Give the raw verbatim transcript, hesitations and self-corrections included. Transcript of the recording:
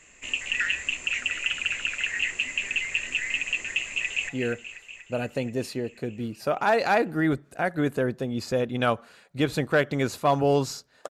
Year that I think this year could be. So I, I agree with I agree with everything you said. You know, Gibson correcting his fumbles,